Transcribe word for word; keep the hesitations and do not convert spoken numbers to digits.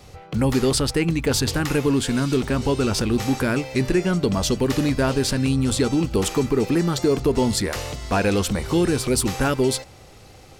Novedosas técnicas están revolucionando el campo de la salud bucal, entregando más oportunidades a niños y adultos con problemas de ortodoncia. Para los mejores resultados,